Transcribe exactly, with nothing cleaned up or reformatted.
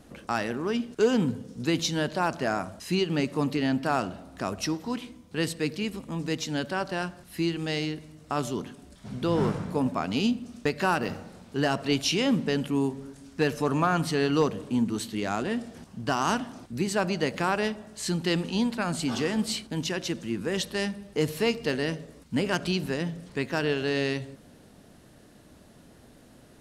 aerului în vecinătatea firmei Continental Cauciucuri, respectiv în vecinătatea firmei Azur. Două companii pe care le apreciem pentru performanțele lor industriale, dar vis-a-vis de care suntem intransigenți în ceea ce privește efectele negative pe care le